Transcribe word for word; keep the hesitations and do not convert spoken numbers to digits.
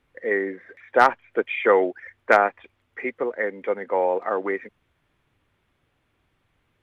is stats that show that people in Donegal are waiting